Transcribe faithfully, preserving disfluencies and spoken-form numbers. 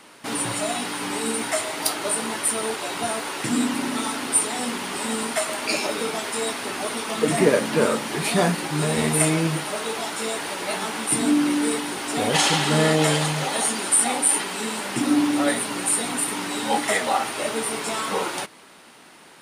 Get up the champagne. That's the name. Okay, bye.